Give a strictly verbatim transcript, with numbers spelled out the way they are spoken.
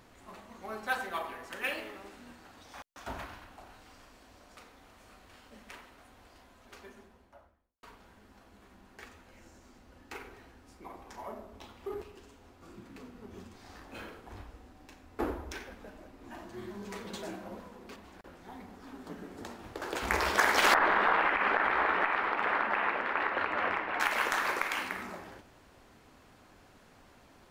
One testing objects, okay? It's not hard.